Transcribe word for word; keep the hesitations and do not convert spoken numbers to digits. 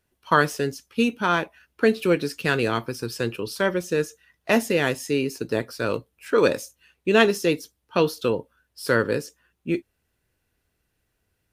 Parsons Peapod, Prince George's County Office of Central Services, S A I C, Sodexo, Truist, United States Postal Service, U